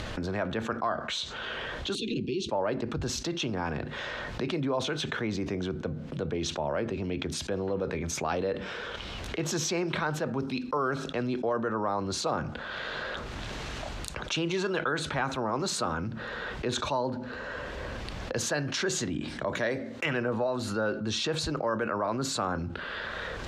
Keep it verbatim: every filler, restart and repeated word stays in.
and have different arcs. Just look at a baseball, right? They put the stitching on it. They can do all sorts of crazy things with the, the baseball, right? They can make it spin a little bit. They can slide it. It's the same concept with the Earth and the orbit around the sun. Changes in the Earth's path around the sun is called eccentricity, okay? And it involves the, the shifts in orbit around the sun